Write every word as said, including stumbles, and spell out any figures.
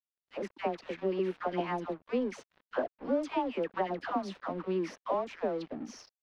expected relief from the hands of Greece, but will take it when it comes from Greece or Trojans.